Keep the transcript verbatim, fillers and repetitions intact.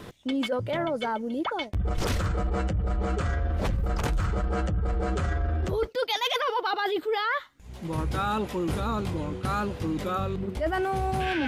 নিজকে ৰজা বুলি কয় ভূতটো কেনেকে থব বাবাজি খুৰা বৰকাল সৰুকাল বৰকাল সৰুকাল বুজে জানো